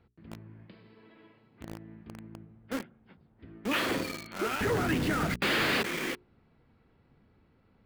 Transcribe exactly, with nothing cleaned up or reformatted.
Karate chop!